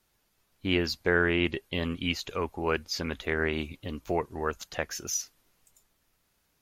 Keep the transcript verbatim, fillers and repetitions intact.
He is buried in East Oakwood Cemetery in Fort Worth, Texas.